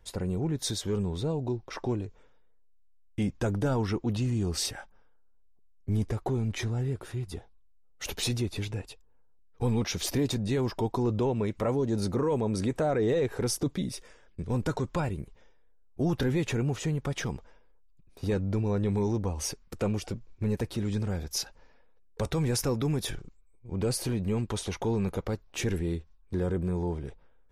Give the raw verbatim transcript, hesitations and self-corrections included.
стороне улицы, свернул за угол к школе. И тогда уже удивился. Не такой он человек, Федя, чтоб сидеть и ждать. Он лучше встретит девушку около дома и проводит с громом, с гитарой. Эх, расступись! Он такой парень. Утро, вечер ему все нипочем. Я думал о нем и улыбался, потому что мне такие люди нравятся. Потом я стал думать, удастся ли днем после школы накопать червей для рыбной ловли.